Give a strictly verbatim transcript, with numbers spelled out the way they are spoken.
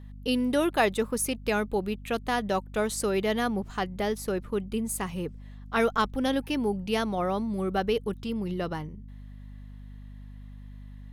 ইন্দোৰ কাৰ্যসূচীত তেওঁৰ পবিত্ৰতা ডক্টৰ চৈয়দনা মুফাদ্দাল চৈফুদ্দিন চাহেব আৰু আপোনালোকে মোক দিয়া মৰম মোৰ বাবে অতি মূল্যৱান।